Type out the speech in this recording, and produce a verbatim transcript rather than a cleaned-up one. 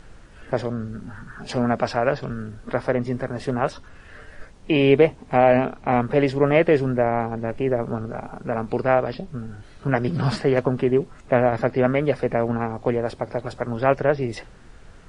que són, són una passada, són referents internacionals. I bé, en Félix Brunet és un d'aquí, de, bueno, de, de l'Empordà, vaja, un, un amic nostre, ja com qui diu, que efectivament ja ha fet una colla d'espectacles per nosaltres i